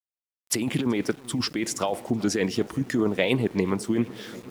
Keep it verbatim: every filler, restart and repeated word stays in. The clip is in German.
zehn Kilometer zu spät drauf kommt, dass ich eigentlich eine Brücke über den Rhein hätte nehmen sollen.